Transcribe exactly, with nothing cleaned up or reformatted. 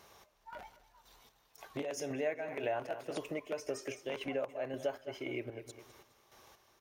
Wie er es im Lehrgang gelernt hat, versucht Niklas, das Gespräch wieder auf eine sachliche Ebene zu bringen.